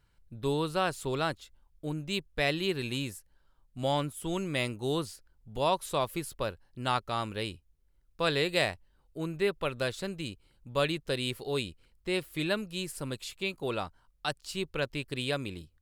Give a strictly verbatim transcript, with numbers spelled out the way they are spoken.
दो ज्हार सोलां च उं'दी पैह्‌ली release monsoon mangoes box office पर नाकाम रेही, भले गै उं'दे प्रदर्शन दी बड़ी तरीफ होई ते फिल्म गी समीक्षकें कोला अच्छी प्रतिक्रिया मिली।